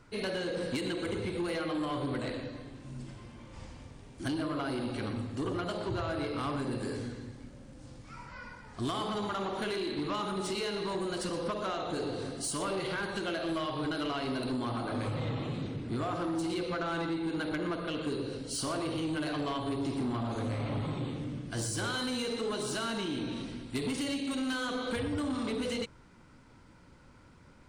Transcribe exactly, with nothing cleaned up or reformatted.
എന്ന് പഠിപ്പിക്കുകയാണ് അല്ലാഹു ഇവിടെ. നല്ലവളായിരിക്കണം, ദുർനടപ്പുകാരി ആവരുത്. അല്ലാഹു നമ്മുടെ മക്കളിൽ വിവാഹം ചെയ്യാൻ പോകുന്ന ചെറുപ്പക്കാർക്ക് സ്വാലിഹാത്തുകളെ അല്ലാഹു ഇണകളായി നൽകുമാറാകട്ടെ. വിവാഹം ചെയ്യപ്പെടാനിരിക്കുന്ന പെൺമക്കൾക്ക് സ്വാലിഹീങ്ങളെ അല്ലാഹു എത്തിക്കുമാറാകട്ടെ. അസ്സാനിയത്തു വസ്സാനി, വ്യഭിചരിക്കുന്ന പെണ്ണും വ്യഭിചരി